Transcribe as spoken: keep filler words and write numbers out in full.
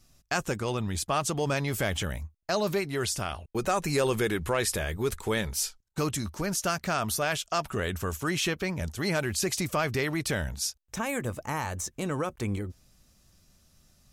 Ethical and responsible manufacturing. Elevate your style without the elevated price tag with Quince. Go to quince.com slash upgrade for free shipping and three sixty-five day returns. Tired of ads interrupting your